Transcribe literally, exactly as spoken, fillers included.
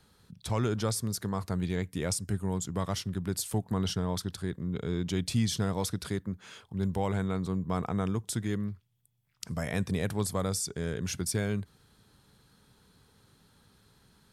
tolle Adjustments gemacht, haben wir direkt die ersten Pick-and-Rolls überraschend geblitzt, Vogtmann ist schnell rausgetreten, äh, J T ist schnell rausgetreten, um den Ballhändlern so mal einen anderen Look zu geben. Bei Anthony Edwards war das äh, im Speziellen.